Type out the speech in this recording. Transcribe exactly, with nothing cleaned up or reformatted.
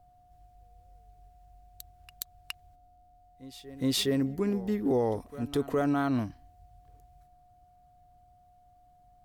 Nhyiren bun bi wɔ ntokura no ano.